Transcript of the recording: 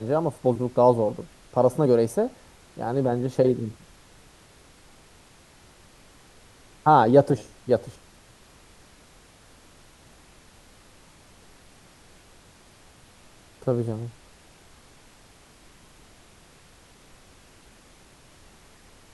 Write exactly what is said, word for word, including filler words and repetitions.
bence ama futbolculuk daha zordu. Parasına göre ise yani bence şey, ha, yatış yatış. Tabii canım.